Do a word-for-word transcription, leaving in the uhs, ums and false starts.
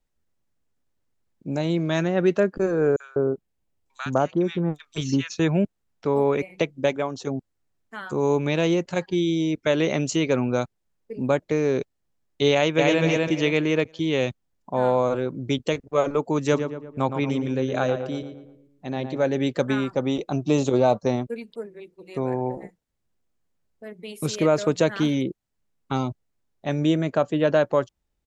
नहीं, मैंने अभी तक अ, बात बात यह है कि मैं बीच से हूँ, तो ओके। एक टेक बैकग्राउंड से हूँ। हाँ। तो मेरा ये था कि पहले एमसीए करूँगा, बिल्कुल। बट एआई एआई वगैरह ने वगैरह इतनी ने। जगह ले रखी है, हाँ। और बीटेक वालों को जब नौकरी नहीं मिल रही, आईआईटी एनआईटी वाले भी कभी हाँ कभी अनप्लेस्ड हो जाते हैं। बिल्कुल बिल्कुल, ये बात तो है। पर उसके बीसीए बाद तो सोचा हाँ। कि हाँ, एमबीए में काफ़ी ज़्यादा